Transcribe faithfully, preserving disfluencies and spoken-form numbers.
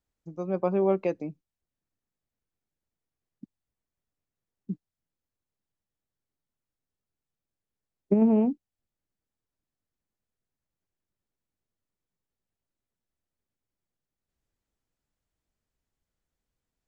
Entonces me pasa igual que a ti. Ujú.